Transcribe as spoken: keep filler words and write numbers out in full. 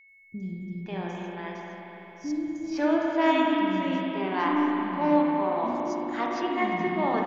ております。詳細については広報はちがつ号